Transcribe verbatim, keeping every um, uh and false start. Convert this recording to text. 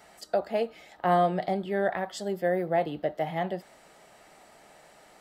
okay? Um, and you're actually very ready, but the Hand of